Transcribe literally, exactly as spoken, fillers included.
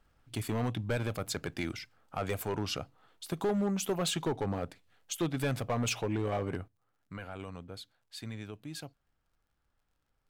Και θυμάμαι ότι μπέρδευα τις επετείους. Αδιαφορούσα. Στεκόμουν στο βασικό κομμάτι, στο ότι δεν θα πάμε σχολείο αύριο. Μεγαλώνοντας, συνειδητοποίησα